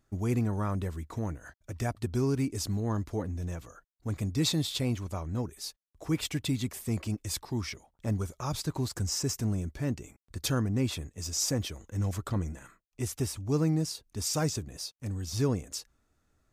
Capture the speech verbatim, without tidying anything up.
waiting around every corner, adaptability is more important than ever. When conditions change without notice, quick strategic thinking is crucial. And with obstacles consistently impending, determination is essential in overcoming them. It's this willingness, decisiveness, and resilience